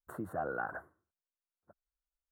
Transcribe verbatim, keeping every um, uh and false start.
sisällään.